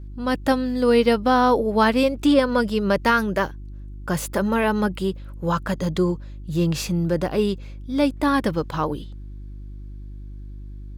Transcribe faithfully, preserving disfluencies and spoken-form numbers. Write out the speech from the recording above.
ꯃꯇꯝ ꯂꯣꯏꯔꯕ ꯋꯥꯔꯦꯟꯇꯤ ꯑꯃꯒꯤ ꯃꯇꯥꯡꯗ ꯀꯁꯇꯃꯔ ꯑꯃꯒꯤ ꯋꯥꯀꯠ ꯑꯗꯨ ꯌꯦꯡꯁꯤꯟꯕꯗ ꯑꯩ ꯂꯩꯇꯥꯗꯕ ꯐꯥꯎꯏ ꯫